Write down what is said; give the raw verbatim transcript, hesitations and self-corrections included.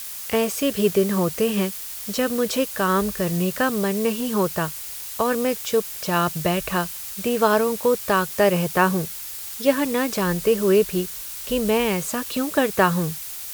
ऐसे भी दिन होते हैं जब मुझे काम करने का मन नहीं होता और मैं चुपचाप बैठा दीवारों को ताकता रहता हूँ, यह न जानते हुए भी कि मैं ऐसा क्यों करता हूँ।